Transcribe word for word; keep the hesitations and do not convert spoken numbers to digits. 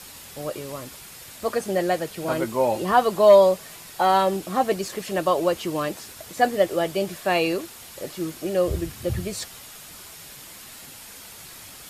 on what you want. Focus on the life that you want. Have a goal. You have a goal. Um, have a description about what you want. Something that will identify you. That you, you know, that will just